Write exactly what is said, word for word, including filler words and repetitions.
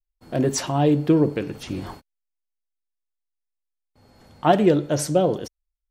and its high durability. Ideal as well is